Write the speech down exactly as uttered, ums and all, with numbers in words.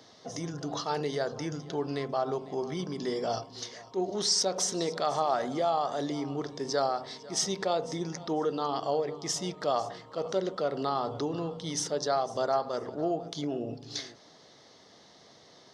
दिल दुखाने या दिल तोड़ने वालों को भी मिलेगा। तो उस शख्स ने कहा, या अली मुर्तज़ा, किसी का दिल तोड़ना और किसी का कत्ल करना दोनों की सज़ा बराबर, वो क्यों?